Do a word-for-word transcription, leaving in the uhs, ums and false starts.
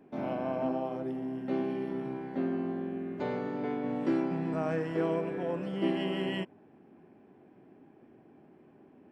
나의 영혼이